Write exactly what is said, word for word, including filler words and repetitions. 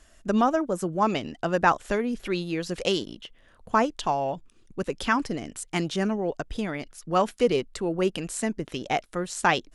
The mother was a woman of about thirty-three years of age, quite tall, with a countenance and general appearance well fitted to awaken sympathy at first sight.